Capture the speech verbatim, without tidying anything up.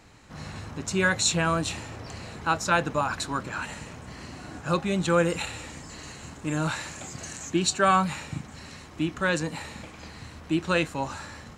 the T R X Challenge outside the box workout. I hope you enjoyed it. You know, be strong, be present, be playful.